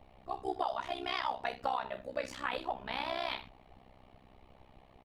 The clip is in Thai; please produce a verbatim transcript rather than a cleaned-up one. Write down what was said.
ก็กูบอกว่าให้แม่ออกไปก่อนเดี๋ยวกูไปใช้ของแม่